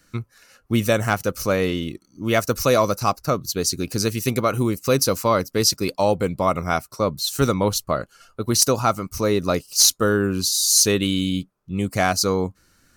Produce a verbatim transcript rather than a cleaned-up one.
we then have to play we have to play all the top clubs basically, because if you think about who we've played so far, it's basically all been bottom half clubs for the most part. Like we still haven't played like Spurs, City, Newcastle,